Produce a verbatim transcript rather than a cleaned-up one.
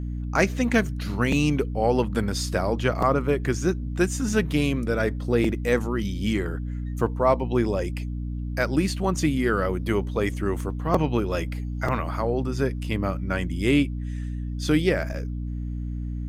I think I've drained all of the nostalgia out of it because th- this is a game that I played every year for probably like at least once a year. I would do a playthrough for probably like, I don't know, how old is it? Came out in ninety-eight. So yeah,